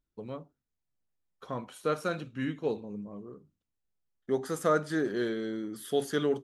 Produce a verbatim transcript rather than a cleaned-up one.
Ama kampüsler sence büyük olmalı mı abi? Yoksa sadece e, sosyal ortam